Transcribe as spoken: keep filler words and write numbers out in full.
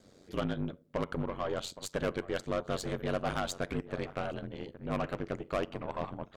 Tällainen palkkamurhaaja stereotypiasta laitetaan siihen vielä vähän sitä glitteriä päälle, niin ne on aika pitkälti kaikki nuo hahmot.